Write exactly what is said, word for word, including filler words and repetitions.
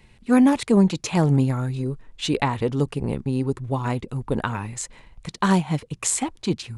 "You're not going to tell me, are you," she added, looking at me with wide-open eyes, "that I have accepted you?"